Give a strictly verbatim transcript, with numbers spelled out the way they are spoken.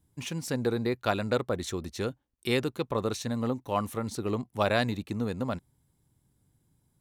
Convention സെന്ററിന്റെ calendar പരിശോധിച്ച് ഏതൊക്കെ പ്രദർശനങ്ങളും കോൺഫറൻസുകളും വരാനിരിക്കുന്നുവെന്ന് മനസിലാക്കുക.